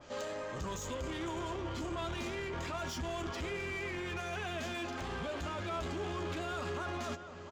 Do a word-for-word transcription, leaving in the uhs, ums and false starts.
Ռոստովիում թումանի քաջ որդին էր, վերնագարդուրկը հարված